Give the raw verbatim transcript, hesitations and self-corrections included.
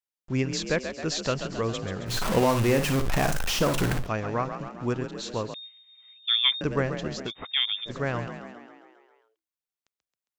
We inspect the stunted rosemaries along the edge of a path sheltered by a rocky, wooded slope. The branches, the, the ground.